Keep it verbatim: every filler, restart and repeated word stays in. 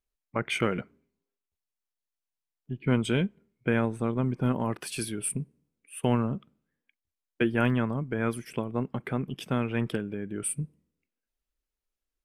Bak şöyle. İlk önce beyazlardan bir tane artı çiziyorsun. Sonra ve yan yana beyaz uçlardan akan iki tane renk elde ediyorsun.